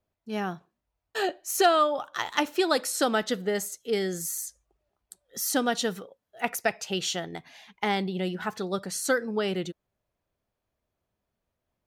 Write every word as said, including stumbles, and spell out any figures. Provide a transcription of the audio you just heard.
Yeah. So I, I feel like so much of this is so much of expectation, and, you know, you have to look a certain way to do